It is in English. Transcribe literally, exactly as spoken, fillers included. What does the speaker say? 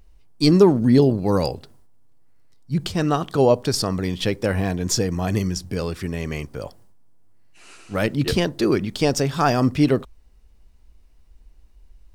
In the real world, you cannot go up to somebody and shake their hand and say, my name is Bill, if your name ain't Bill. Right? You yep. can't do it. You can't say, hi, I'm Peter.